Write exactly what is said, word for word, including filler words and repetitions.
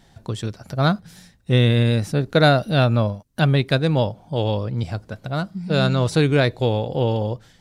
ごじゅうだったかな、えー、それからあのアメリカでもにひゃくだったかな、うん、あのそれぐらいこ